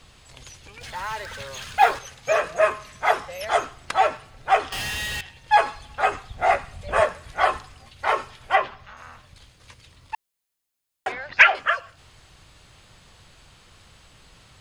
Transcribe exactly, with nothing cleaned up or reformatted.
Got it, girl. There.